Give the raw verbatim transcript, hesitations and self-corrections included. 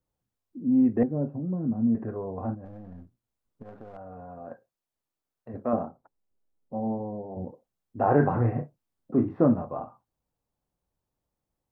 이 내가 정말 마음에 들어하는 여자애가 어 나를 마음에 또 있었나 봐.